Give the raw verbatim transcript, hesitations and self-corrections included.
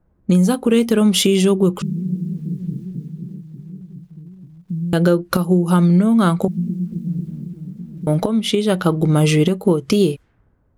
ninza kureetera omushaija ogwe kahuuha munonga konka omushaija akaguma ajwaire ekooti ye